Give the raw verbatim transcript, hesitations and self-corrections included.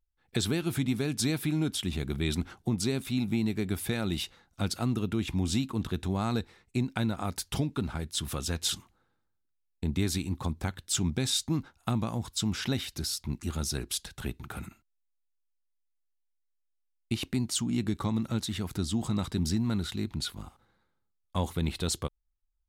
Es wäre für die Welt sehr viel nützlicher gewesen und sehr viel weniger gefährlich, als andere durch Musik und Rituale in eine Art Trunkenheit zu versetzen, in der sie in Kontakt zum Besten, aber auch zum Schlechtesten ihrer selbst treten können. Ich bin zu ihr gekommen, als ich auf der Suche nach dem Sinn meines Lebens war, auch wenn ich das bei